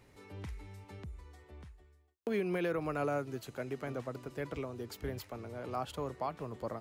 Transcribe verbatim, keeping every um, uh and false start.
Movie உண்மையிலே ரொம்ப நல்லா இருந்துச்சு. கண்டிப்பாக இந்த படத்தை தேட்டரில் வந்து எக்ஸ்பீரியன்ஸ் பண்ணுங்கள். லாஸ்ட்டாக ஒரு பாட்டு ஒன்று போடுறாங்க.